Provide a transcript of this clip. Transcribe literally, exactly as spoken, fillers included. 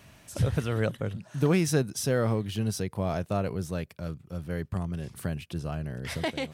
It was a real person. The way he said Sarah Hogue je ne sais quoi, I thought it was like a, a very prominent French designer or something.